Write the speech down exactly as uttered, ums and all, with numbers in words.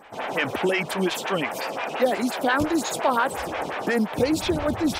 and play to his strengths. Yeah, he's found his spot, been patient with his